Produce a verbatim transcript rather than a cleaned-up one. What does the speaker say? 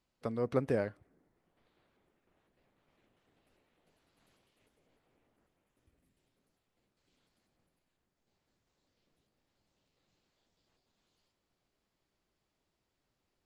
tratando de plantear.